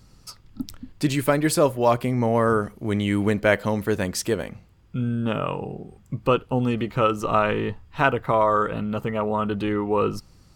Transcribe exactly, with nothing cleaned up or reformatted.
Did you find yourself walking more when you went back home for Thanksgiving? No, but only because I had a car and nothing I wanted to do was